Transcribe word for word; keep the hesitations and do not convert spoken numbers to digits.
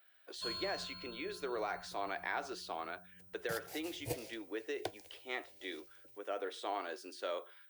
So yes, you can use the relaxed sauna as a sauna, but there are things you can do with it you can't do with other saunas. And so